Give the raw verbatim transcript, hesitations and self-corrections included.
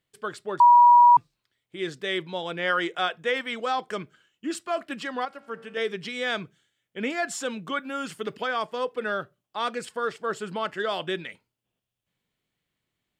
Pittsburgh Sports. He is Dave Molinari. Uh, Davey, welcome. You spoke to Jim Rutherford today, the G M, and he had some good news for the playoff opener August first versus Montreal, didn't he?